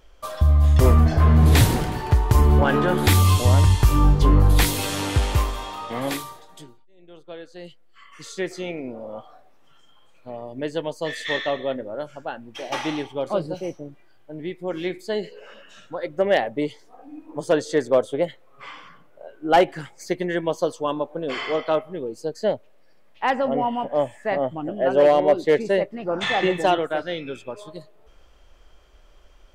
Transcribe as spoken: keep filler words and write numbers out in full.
वान र one zero one two endorse गरेर चाहिँ stretching major muscles workout गर्ने भएर अब हामी चाहिँ हेभी लिफ्ट गर्छौँ अनि बिफोर लिफ्ट चाहिँ म एकदमै हेभी मसल स्ट्रेच गर्छु क्या like secondary muscles warm up पनि वर्कआउट पनि भइसक्छ as a warm up set भनौँ as a warm up set चाहिँ तीन चारवटा चाहिँ इन्डोर्स गर्छु क्या